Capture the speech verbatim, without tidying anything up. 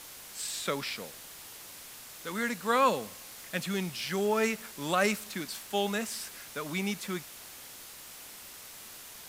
social. That we are to grow and to enjoy life to its fullness, that we need to